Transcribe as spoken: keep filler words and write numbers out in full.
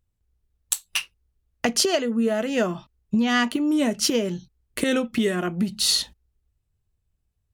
acel i wi aryo nya ki mia acel kelo pyera abic.